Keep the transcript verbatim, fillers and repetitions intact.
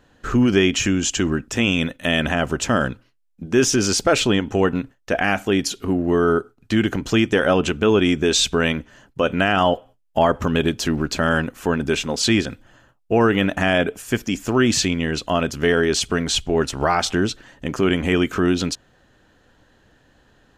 who they choose to retain and have return. This is especially important to athletes who were due to complete their eligibility this spring, but now are permitted to return for an additional season. Oregon had fifty-three seniors on its various spring sports rosters, including Haley Cruz and